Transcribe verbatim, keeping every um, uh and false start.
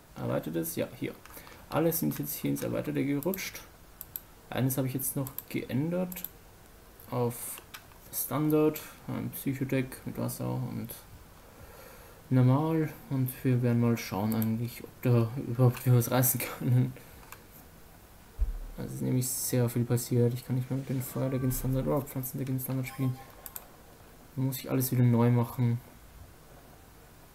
Erweitertes, ja, hier. Alle sind jetzt hier ins Erweiterte gerutscht. Eines habe ich jetzt noch geändert auf Standard, ein Psychodeck mit Wasser und normal, und wir werden mal schauen eigentlich, ob da überhaupt wir was reißen können. Also es ist nämlich sehr viel passiert. Ich kann nicht mehr mit dem Feuerdeck in Standard oder Pflanzendeck in Standard spielen. Dann muss ich alles wieder neu machen.